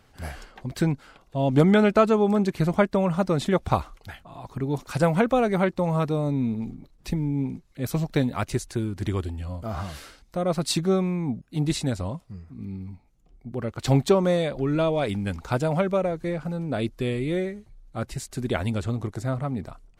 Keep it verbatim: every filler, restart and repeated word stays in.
네. 아무튼 어, 면면을 따져보면 이제 계속 활동을 하던 실력파, 네. 아, 그리고 가장 활발하게 활동하던 팀에 소속된 아티스트들이거든요. 아하. 따라서 지금 인디씬에서 음. 음, 뭐랄까 정점에 올라와 있는 가장 활발하게 하는 나이대의 아티스트들이 아닌가 저는 그렇게 생각을 합니다.